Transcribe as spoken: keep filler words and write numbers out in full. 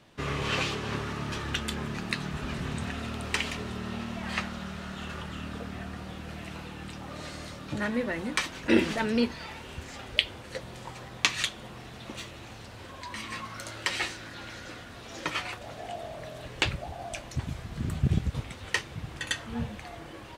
दामी भयो नि दामी